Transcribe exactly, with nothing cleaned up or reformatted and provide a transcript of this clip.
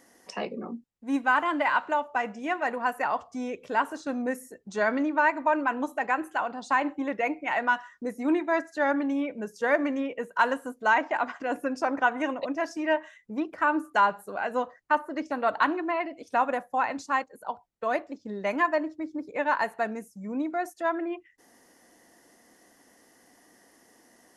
teilgenommen. Wie war dann der Ablauf bei dir? Weil du hast ja auch die klassische Miss Germany-Wahl gewonnen. Man muss da ganz klar unterscheiden. Viele denken ja immer, Miss Universe Germany, Miss Germany ist alles das Gleiche, aber das sind schon gravierende Unterschiede. Wie kam es dazu? Also hast du dich dann dort angemeldet? Ich glaube, der Vorentscheid ist auch deutlich länger, wenn ich mich nicht irre, als bei Miss Universe Germany.